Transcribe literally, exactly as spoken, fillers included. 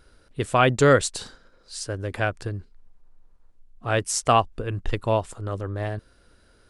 "If I durst," said the captain, "I'd stop and pick off another man."